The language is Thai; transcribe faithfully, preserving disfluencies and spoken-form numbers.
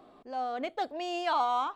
เหรอในตึกมีหรอ